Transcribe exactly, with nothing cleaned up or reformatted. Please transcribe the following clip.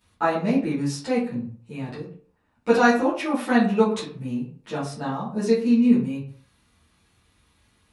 "I may be mistaken," he added, "but I thought your friend looked at me just now as if he knew me."